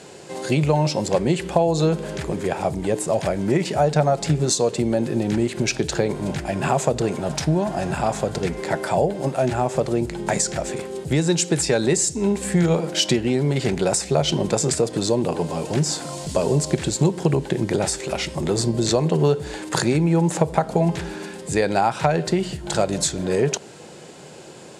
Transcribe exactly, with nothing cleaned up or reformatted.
Relaunch unserer Milchpause und wir haben jetzt auch ein milchalternatives Sortiment in den Milchmischgetränken. Ein Haferdrink Natur, ein Haferdrink Kakao und ein Haferdrink Eiskaffee. Wir sind Spezialisten für Sterilmilch in Glasflaschen und das ist das Besondere bei uns. Bei uns gibt es nur Produkte in Glasflaschen und das ist eine besondere Premium-Verpackung, sehr nachhaltig, traditionell.